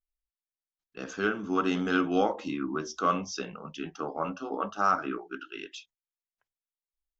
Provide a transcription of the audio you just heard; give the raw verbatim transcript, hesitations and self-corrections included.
Der Film wurde in Milwaukee, Wisconsin und in Toronto, Ontario gedreht.